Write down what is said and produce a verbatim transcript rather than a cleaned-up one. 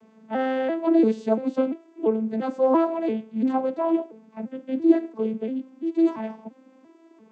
我哋相信，無論邊一科，我哋以後嘅教育係比別啲人具備，呢啲係好。